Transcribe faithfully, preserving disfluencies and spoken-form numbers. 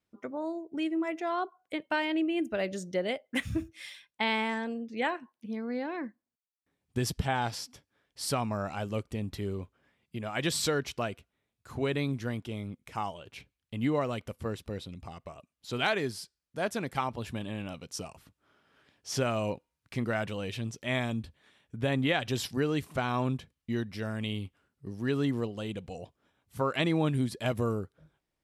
comfortable leaving my job it, by any means, but I just did it. And yeah, here we are. This past summer, I looked into, you know, I just searched like quitting drinking college, and you are like the first person to pop up. So that is, that's an accomplishment in and of itself. So congratulations. And then, yeah, just really found your journey really relatable for anyone who's ever